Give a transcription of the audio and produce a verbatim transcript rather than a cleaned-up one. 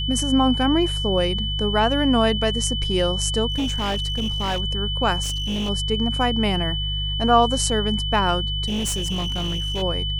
Missus Montgomery Floyd, though rather annoyed by this appeal, still contrived to comply with the request in the most dignified manner, and all the servants bowed to Missus Montgomery Floyd.